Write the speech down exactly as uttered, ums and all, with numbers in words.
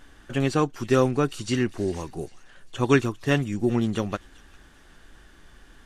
과정에서 부대원과 기지를 보호하고 적을 격퇴한 유공을 인정받